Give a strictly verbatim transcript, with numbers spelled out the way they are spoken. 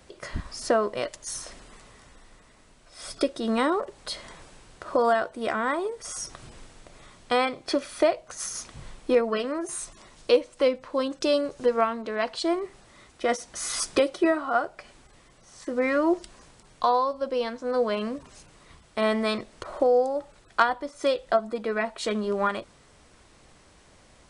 so it's sticking out. Pull out the eyes. And to fix your wings, if they're pointing the wrong direction, just stick your hook through all the bands on the wing and then pull opposite of the direction you want it.